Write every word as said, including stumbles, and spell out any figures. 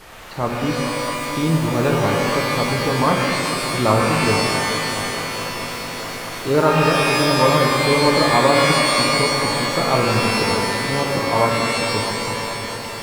ছাব্বিশ তিন দু হাজার বাইশ অর্থাৎ ছাব্বিশে মার্চ লাউটি রয়েছে। এবার আসা যাক, এখানে বলা হয় কেবলমাত্র আবাসিক শিক্ষক শিক্ষিকা আবেদন করতে পারে, শুধুমাত্র আবাসিক শিক্ষক।